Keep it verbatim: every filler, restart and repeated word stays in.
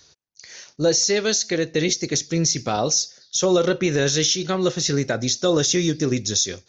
Les seves característiques principals són la rapidesa així com la facilitat d'instal·lació i utilització.